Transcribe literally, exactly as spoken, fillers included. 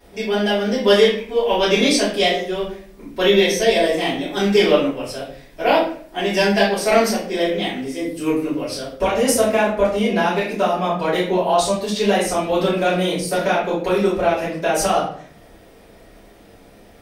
ती भन्दा भन्दै बजेटको अवधि नै सकिहाल्यो जो परिवेश छ यसलाई चाहिँ हामीले अन्त्य गर्नुपर्छ र अनि जनताको श्रम शक्तिलाई पनि हामीले चाहिँ जोड्नुपर्छ। प्रदेश सरकारप्रति नागरिक तहमा बढेको असन्तुष्टिलाई सम्बोधन गर्ने सरकारको पहिलो प्राथमिकता छ।